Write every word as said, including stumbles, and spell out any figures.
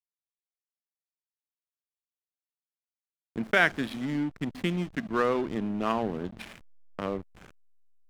In fact, as you continue to grow in knowledge of